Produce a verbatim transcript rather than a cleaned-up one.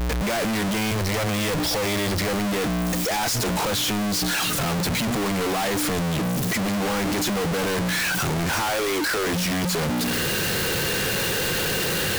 gotten your game, if you haven't yet played it, if you haven't yet asked the questions um, to people in your life and people you want to get to know better, um, we highly encourage you to